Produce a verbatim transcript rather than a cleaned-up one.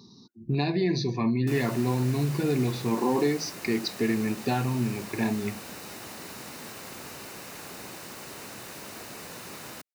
Nadie en su familia habló nunca de los horrores que experimentaron en Ucrania.